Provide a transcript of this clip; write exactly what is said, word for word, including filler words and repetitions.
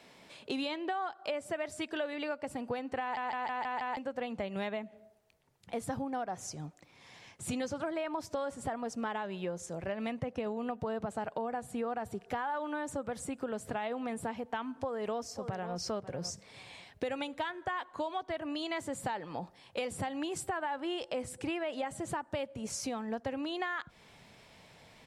Y viendo ese versículo bíblico que se encuentra en ciento treinta y nueve, esta es una oración. Si nosotros leemos todo ese salmo es maravilloso, realmente que uno puede pasar horas y horas y cada uno de esos versículos trae un mensaje tan poderoso, poderoso para nosotros. Para Pero me encanta cómo termina ese salmo. El salmista David escribe y hace esa petición, lo termina